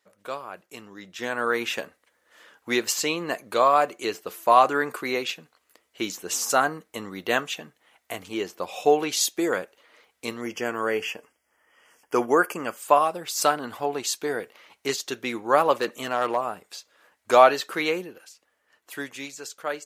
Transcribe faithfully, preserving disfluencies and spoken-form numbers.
God in regeneration. We have seen that God is the Father in creation, He's the Son in redemption, and He is the Holy Spirit in regeneration. The working of Father, Son, and Holy Spirit is to be relevant in our lives. God has created us. Through Jesus Christ,